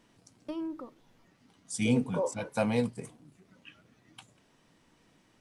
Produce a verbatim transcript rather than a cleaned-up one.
Cinco. Cinco, exactamente.